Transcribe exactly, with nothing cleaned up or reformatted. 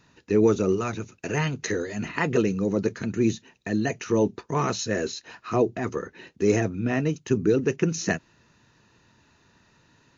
There was a lot of rancor and haggling over the country's electoral process. However, they have managed to build a consensus